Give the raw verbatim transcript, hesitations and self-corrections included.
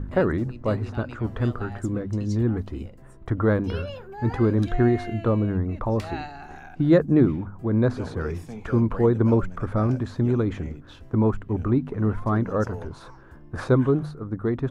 carried by his natural temper to magnanimity, to grandeur, and to an imperious and domineering policy, he yet knew, when necessary, to employ the most profound dissimulation, the most oblique and refined artifice, the semblance of the greatest